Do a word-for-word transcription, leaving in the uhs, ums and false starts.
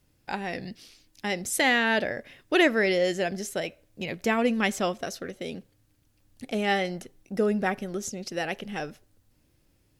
I'm, I'm sad or whatever it is. And I'm just like, you know, doubting myself, that sort of thing. And going back and listening to that, I can have